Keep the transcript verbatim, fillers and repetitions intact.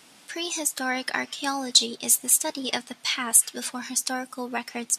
Prehistoric archaeology is the study of the past before historical records